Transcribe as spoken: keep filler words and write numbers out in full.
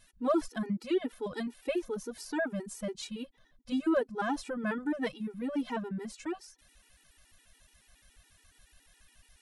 "Most undutiful and faithless of servants," said she, "do you at last remember that you really have a mistress?"